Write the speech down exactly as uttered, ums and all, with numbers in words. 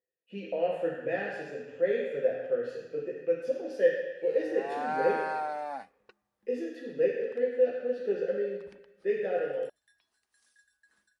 he offered masses and prayed for that person. But the, but someone said, well, isn't it too late? Is it too late to pray for that person? Because, I mean, they died alone.